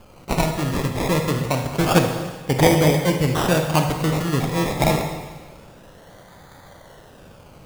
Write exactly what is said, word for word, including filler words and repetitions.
Surfing competition. The J M A Open Surf competition is also